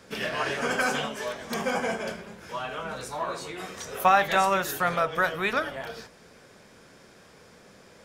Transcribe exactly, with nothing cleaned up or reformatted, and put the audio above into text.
Five dollars from uh, Brett Wheeler.